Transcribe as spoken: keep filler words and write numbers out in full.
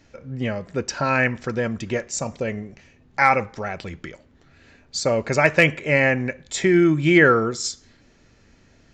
you know, the time for them to get something out of Bradley Beal. So, because I think in two years,